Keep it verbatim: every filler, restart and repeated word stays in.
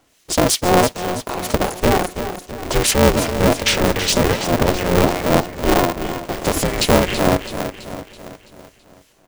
Since birth, after that birth, do you feel that what shoulders they hold on your life? The things right here.